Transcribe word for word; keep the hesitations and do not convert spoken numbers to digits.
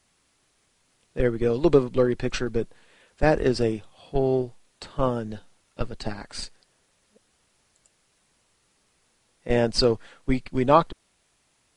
There we go. A little bit of a blurry picture, but that is a whole ton of attacks. And so we we knocked